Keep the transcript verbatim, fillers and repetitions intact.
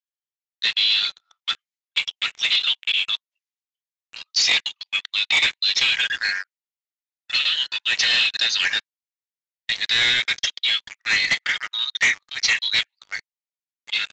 Tại vì uh, ít bật gì không thì nó sẽ không được là cái được người chơi đó nên là uh, người chơi người ta giỏi hơn thì người ta đặt chụp nhiều một này để nó thêm người chơi của game của mình.